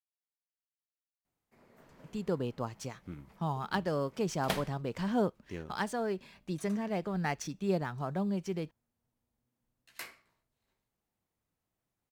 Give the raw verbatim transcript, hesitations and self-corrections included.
猪都袂大只，嗯，吼、哦，啊，都介绍无通袂较好，对，啊，所以伫庄脚来讲，若饲猪的人吼，拢会即、這個。